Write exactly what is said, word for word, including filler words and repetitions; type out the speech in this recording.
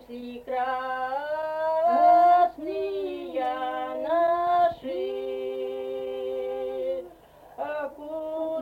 Всі красные наши,